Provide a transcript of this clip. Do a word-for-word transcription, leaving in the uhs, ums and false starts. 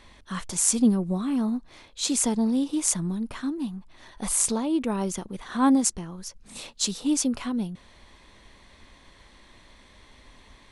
After sitting a while, she suddenly hears someone coming. A sleigh drives up with harness bells. She hears him coming.